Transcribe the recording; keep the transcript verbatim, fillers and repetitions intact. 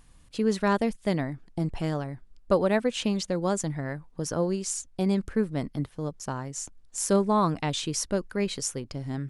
She was rather thinner and paler, but whatever change there was in her was always an improvement in Philip's eyes, so long as she spoke graciously to him.